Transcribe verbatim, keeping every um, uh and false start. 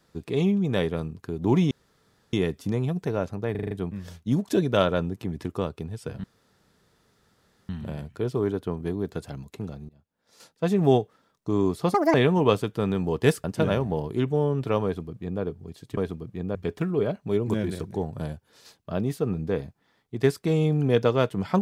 그 게임이나 이런 그 놀이의 진행 형태가 상당히 좀 음. 이국적이다라는 느낌이 들 것 같긴 했어요. 음. 네, 그래서 오히려 좀 외국에 더 잘 먹힌 거 아니냐. 사실 뭐 그 서사나 이런 걸 봤을 때는 뭐 데스 많잖아요. 네. 뭐 일본 드라마에서 뭐 옛날에 뭐 있었지만에서 뭐 옛날 배틀로얄 뭐 이런 것도 네, 있었고 네, 네. 예, 많이 있었는데 이 데스 게임에다가 좀 한